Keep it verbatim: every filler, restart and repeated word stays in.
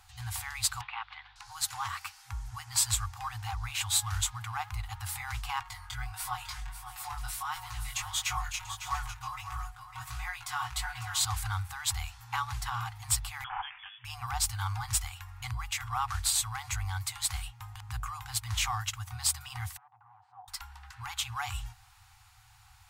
and the ferry's co-captain, who was black. Witnesses reported that racial slurs were directed at the ferry captain during the fight. Four of the five individuals charged were part of the boating group, with Mary Todd turning herself in on Thursday, Alan Todd and Zachary being arrested on Wednesday, and Richard Roberts surrendering on Tuesday. The group has been charged with misdemeanor theft. Reggie Ray,